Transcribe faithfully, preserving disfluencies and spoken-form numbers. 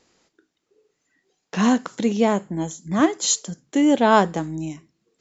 как приятно знать что ты рада мне